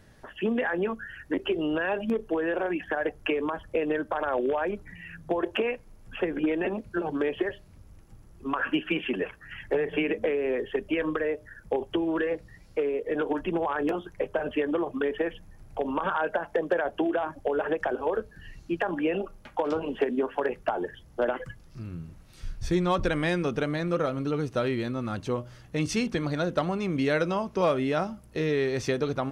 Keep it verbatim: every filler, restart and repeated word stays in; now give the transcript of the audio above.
a fin de año de que nadie puede realizar quemas en el Paraguay porque se vienen los meses más difíciles, es decir, eh, septiembre, octubre, eh, en los últimos años están siendo los meses con más altas temperaturas, olas de calor y también con los incendios forestales, ¿verdad? Mm. Sí, no, tremendo, tremendo realmente lo que se está viviendo, Nacho. E insisto, imagínate, estamos en invierno todavía, eh, es cierto que estamos